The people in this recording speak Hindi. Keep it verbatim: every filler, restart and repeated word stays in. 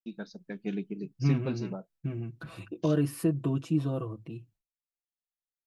नहीं कर सकते अकेले के लिए, हम्म सिंपल सी हम्म बात। हम्म हम्म। और इससे दो चीज और होती।